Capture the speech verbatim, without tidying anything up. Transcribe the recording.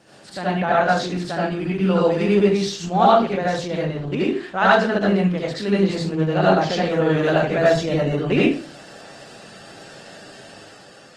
కానీ టాటా స్టీల్స్ కానీ వీటిలో వెరీ వెరీ స్మాల్ కెపాసిటీ అనేది ఉంది. రాజరత్న నేను మీకు ఎక్స్ప్లెయిన్ చేసిన విధంగా లక్ష ఇరవై వేల కెపాసిటీ అనేది ఉంది.